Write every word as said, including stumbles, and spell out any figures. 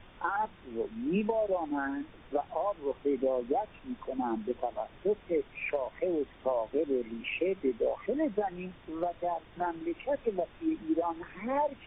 ابر رو میبارانند و آب رو هدایت میکنند به توسط شاخه و ساقه و ریشه به داخل زمین و در مملکت وسیع ایران هر